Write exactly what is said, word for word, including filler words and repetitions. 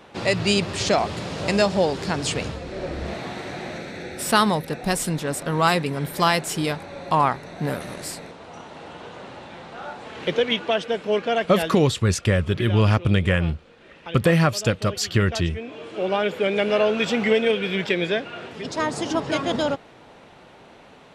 A deep shock in the whole country. Some of the passengers arriving on flights here are nervous. Of course we're scared that it will happen again, but they have stepped up security.